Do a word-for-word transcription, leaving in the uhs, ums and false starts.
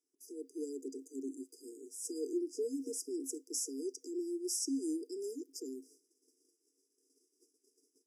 c o p yoga dot co dot u k. So enjoy this month's episode, and I will see you on the outro.